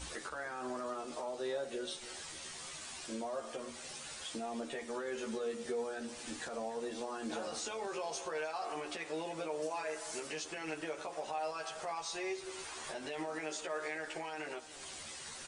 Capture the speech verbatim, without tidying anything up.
The crayon went around all the edges and marked them. So now I'm going to take a razor blade, go in, and cut all these lines now out. Now the silver's all spread out. I'm going to take a little bit of white, and I'm just going to do a couple highlights across these, and then we're going to start intertwining them.